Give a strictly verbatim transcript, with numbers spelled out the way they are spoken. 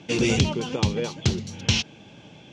Que ça inverse.